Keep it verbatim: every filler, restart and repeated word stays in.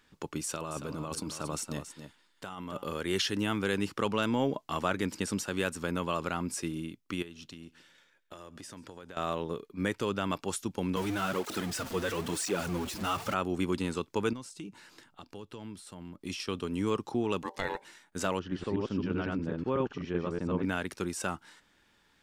popísala a venoval som sa vlastne tam riešeniam verejných problémov a v Argentíne som sa viac venoval v rámci PhD, by som povedal, metódam a postupom novinárov, ktorým sa podarilo dosiahnuť nápravu, vyvodenie zodpovednosti. A potom som išiel do New Yorku, lebo založili Solution Journalism Network, čiže vlastne novinári, ktorí sa